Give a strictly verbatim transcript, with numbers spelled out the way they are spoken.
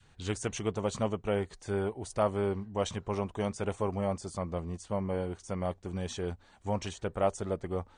że chce przygotować nowy projekt ustawy właśnie porządkujący, reformujący sądownictwo. My chcemy aktywnie się włączyć w te prace, dlatego